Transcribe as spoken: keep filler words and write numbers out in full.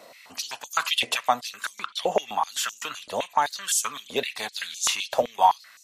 中國國家主席習近平九月九號晚上進行咗拜登上任以嚟嘅第二次通話。